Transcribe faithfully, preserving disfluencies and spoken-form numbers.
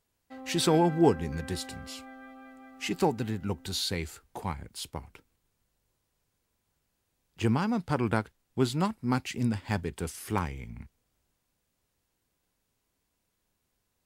She saw a wood in the distance. She thought that it looked a safe, quiet spot. Jemima Puddle Duck was not much in the habit of flying.